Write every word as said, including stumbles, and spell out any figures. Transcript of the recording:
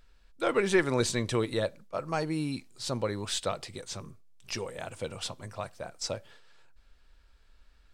Nobody's even listening to it yet, but maybe somebody will start to get some joy out of it or something like that. So